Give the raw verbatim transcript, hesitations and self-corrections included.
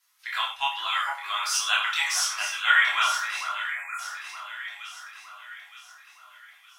become popular, become celebrities, and very wealthy.